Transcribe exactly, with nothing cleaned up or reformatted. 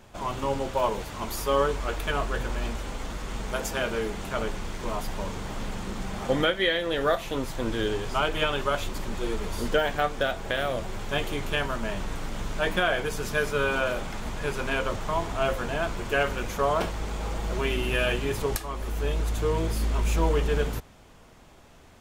on normal bottles. I'm sorry, I cannot recommend. That's how to cut a glass bottle. Or maybe only Russians can do this. Maybe only Russians can do this. We don't have that power. Thank you, cameraman. Okay, this is Hazza now dot com, over and out. We gave it a try. We uh, used all kinds of things, tools. I'm sure we did it